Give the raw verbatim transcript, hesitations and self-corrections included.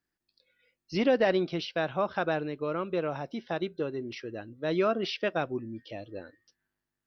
زیرا در این کشورها خبرنگاران به راحتی فریب داده می‌شدند و یا رشوه قبول می‌کردند.